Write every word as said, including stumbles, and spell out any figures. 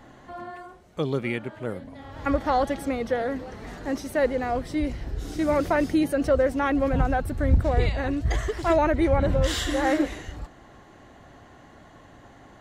Olivia DePlermo. I'm a politics major, and she said, you know, she she won't find peace until there's nine women on that Supreme Court, and I want to be one of those today.